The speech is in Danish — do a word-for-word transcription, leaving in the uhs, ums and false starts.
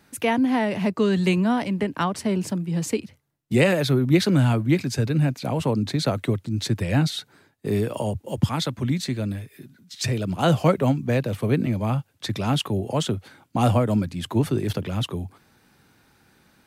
gerne have, have gået længere end den aftale, som vi har set. Ja, altså virksomheden har jo virkelig taget den her dagsorden til sig og gjort den til deres, øh, og, og presser politikerne, taler meget højt om, hvad deres forventninger var til Glasgow, også meget højt om, at de er skuffede efter Glasgow.